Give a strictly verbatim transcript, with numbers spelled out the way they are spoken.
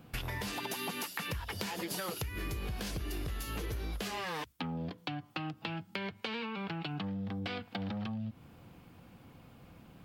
And you know.